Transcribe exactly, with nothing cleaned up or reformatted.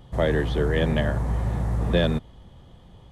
fighters are in there, then